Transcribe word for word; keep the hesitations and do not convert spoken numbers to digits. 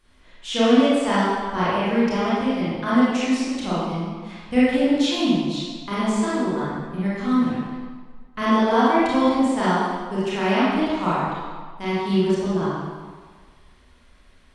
Showing itself by every delicate and unobtrusive token, there came a change, and a subtle one, in her conduct. And the lover told himself with triumphant heart that he was beloved.